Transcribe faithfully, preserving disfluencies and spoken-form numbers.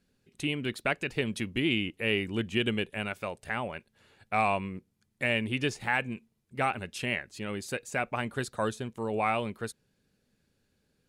Teams expected him to be a legitimate N F L talent, um, and he just hadn't gotten a chance. You know, he sat, sat behind Chris Carson for a while, and Chris